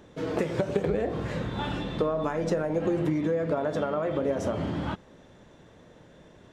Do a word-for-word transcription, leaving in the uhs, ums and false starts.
में तो अब भाई चलाएंगे कोई वीडियो या गाना चलाना भाई बढ़िया सा।